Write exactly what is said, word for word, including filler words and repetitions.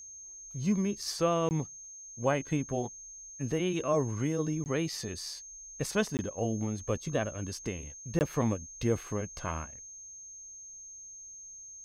you meet some white people, they are really racist, especially the old ones, but you got to understand, they're from a different time.